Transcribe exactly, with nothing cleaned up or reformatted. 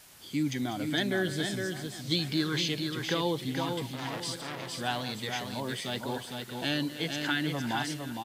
Huge amount of vendors. This is the dealership to go if you want to buy this Rally Edition motorcycle, and it's kind of a must.